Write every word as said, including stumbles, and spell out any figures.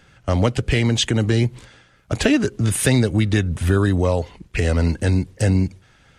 um, what the payment's going to be. I'll tell you the, the thing that we did very well, Pam, and, and, and